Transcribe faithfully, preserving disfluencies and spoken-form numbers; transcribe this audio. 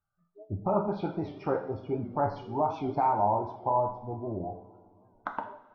The purpose of this trip was to impress Russia's allies prior to the war.